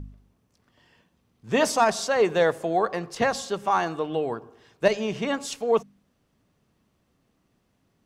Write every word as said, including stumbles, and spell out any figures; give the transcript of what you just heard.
This I say, therefore, and testify in the Lord, that ye henceforth